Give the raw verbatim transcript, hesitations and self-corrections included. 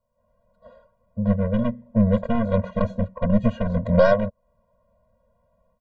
Die bewilligten Mittel sind schließlich politische Signale